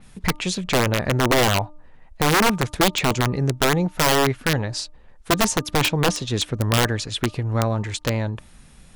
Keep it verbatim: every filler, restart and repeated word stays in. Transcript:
pictures of Jonah and the whale, and one of the three children in the burning fiery furnace, for this had special messages for the martyrs, as we can well understand.